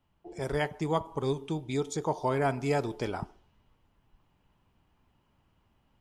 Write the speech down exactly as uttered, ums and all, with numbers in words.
Erreaktiboak produktu bihurtzeko joera handia dutela.